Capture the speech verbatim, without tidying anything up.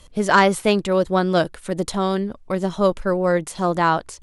His eyes thanked her with one look for the tone or the hope her words held out.